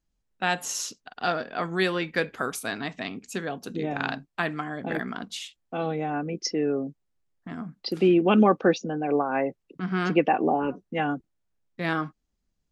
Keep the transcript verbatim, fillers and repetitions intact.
that's a, a really good person, I think, to be able to do yeah. that. I admire it very I, much. Oh yeah, me too. Yeah. To be one more person in their life, mm-hmm. to give that love. Yeah. Yeah.